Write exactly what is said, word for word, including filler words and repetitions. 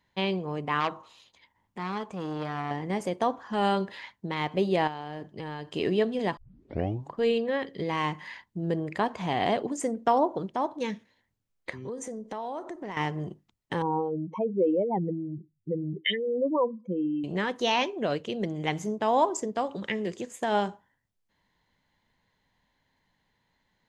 ngồi đọc. Đó, thì, ờ, nó sẽ tốt hơn. Mà bây giờ, ờ, kiểu, giống như là, khuyên á là mình có thể uống sinh tố cũng tốt nha. Uống sinh tố tức là, ờ, thay vì á là mình mình ăn, đúng hông? Thì nó chán rồi cái mình làm sinh tố, sinh tố cũng ăn được chất xơ.